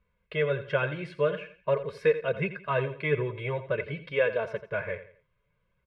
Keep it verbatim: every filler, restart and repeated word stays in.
केवल चालीस वर्ष और उससे अधिक आयु के रोगियों पर ही किया जा सकता है।